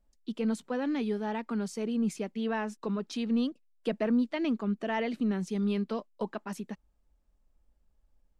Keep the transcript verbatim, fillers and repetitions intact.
y que nos puedan ayudar a conocer iniciativas como Chevening que permitan encontrar el financiamiento o capacitación